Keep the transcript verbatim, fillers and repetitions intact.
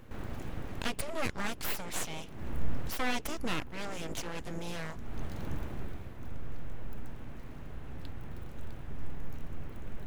I do not like sushi, so I did not really enjoy the meal.